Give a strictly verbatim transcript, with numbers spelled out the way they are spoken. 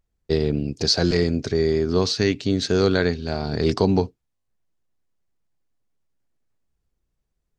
Em, te sale entre doce y quince dólares la, el combo.